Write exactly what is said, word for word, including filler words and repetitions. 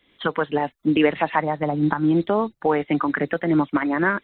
So, pues las diversas áreas del ayuntamiento, pues en concreto tenemos mañana